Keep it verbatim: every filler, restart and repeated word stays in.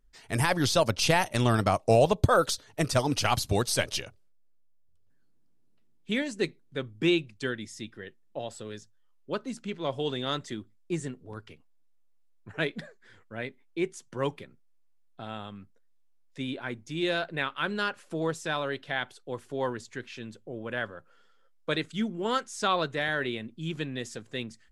and have yourself a chat and learn about all the perks and tell them Chop Sports sent you. Here's the, the big dirty secret also is what these people are holding on to isn't working, right? Right? It's broken. Um, the idea now, I'm not for salary caps or for restrictions or whatever, but if you want solidarity and evenness of things,